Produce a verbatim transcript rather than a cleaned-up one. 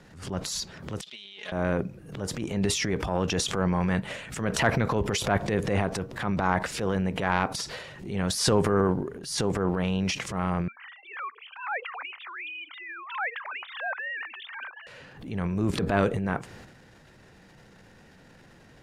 let's let's be uh, let's be industry apologists for a moment. From a technical perspective, they had to come back, fill in the gaps. You know, silver silver ranged from you know moved about in that